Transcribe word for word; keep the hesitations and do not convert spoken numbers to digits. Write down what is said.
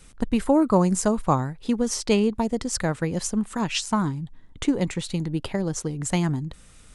But before going so far, he was stayed by the discovery of some fresh sign, too interesting to be carelessly examined.